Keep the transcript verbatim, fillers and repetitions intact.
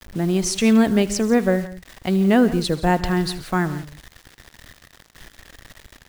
Many a streamlet makes a river, and you know these are bad times for farmers.